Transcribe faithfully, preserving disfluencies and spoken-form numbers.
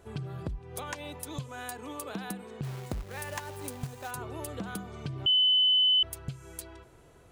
Come into my room, my room. Spread out in the car,